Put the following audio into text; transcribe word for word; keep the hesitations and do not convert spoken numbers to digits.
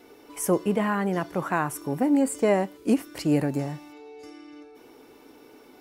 Jsou ideální na procházku ve městě i v přírodě.